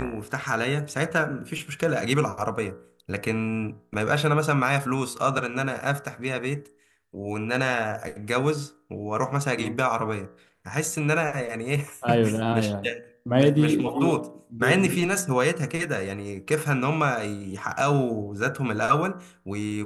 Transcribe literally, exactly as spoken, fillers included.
ويفتحها عليا، ساعتها مفيش مشكله اجيب العربيه. لكن ما يبقاش انا مثلا معايا فلوس اقدر ان انا افتح بيها بيت، وان انا اتجوز واروح مثلا اجيب بيها عربيه. احس ان انا يعني ايه ايوه ده مش ايوه. ما هي مش دي دي, مبسوط، مع ان دي في ناس هوايتها كده، يعني كيفها ان هم يحققوا ذاتهم الاول